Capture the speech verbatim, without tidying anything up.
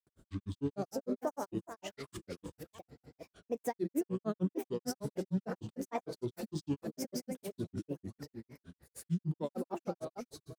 Mit